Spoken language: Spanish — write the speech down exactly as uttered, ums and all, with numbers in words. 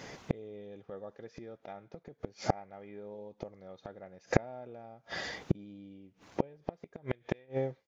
Eh, el juego ha crecido tanto que pues han habido torneos a gran escala y pues básicamente